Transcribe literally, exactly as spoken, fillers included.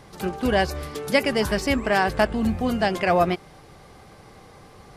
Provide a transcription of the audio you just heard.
estructures, ja que des de sempre ha estat un punt d'encreuament.